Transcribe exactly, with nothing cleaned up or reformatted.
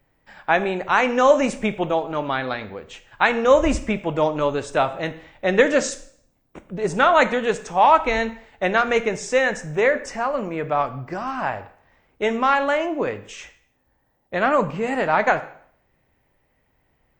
I mean, I know these people don't know my language. I know these people don't know this stuff. And, and they're just, it's not like they're just talking and not making sense. They're telling me about God in my language. And I don't get it. I got